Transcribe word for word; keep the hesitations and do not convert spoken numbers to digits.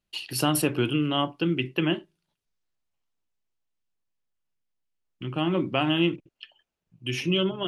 Lisans yapıyordun. Ne yaptın? Bitti mi? Kanka ben hani düşünüyorum ama